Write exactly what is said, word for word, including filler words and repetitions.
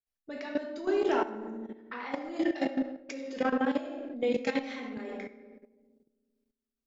Mae gan y dwy ran a elwir yn gydrannau neu ganghennau.